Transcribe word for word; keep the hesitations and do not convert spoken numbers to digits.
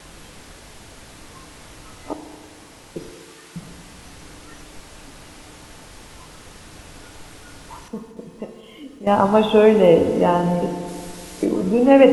Ya ama şöyle yani dün evet